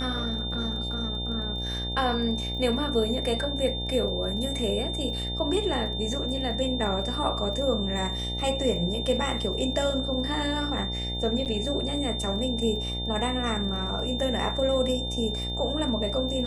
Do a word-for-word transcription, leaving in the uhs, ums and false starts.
Ờ, ờ, ờ, ờ. Ờm, nếu mà với những cái công việc, kiểu, ờ, như thế á, thì không biết là ví dụ như là bên đó th họ có thường là hay tuyển những cái bạn, kiểu, intern không ha Hoàng? Giống như ví dụ nhá, nhà cháu mình thì nó đang làm, ờ, intern ở Apollo đi, thì cũng là một cái công ty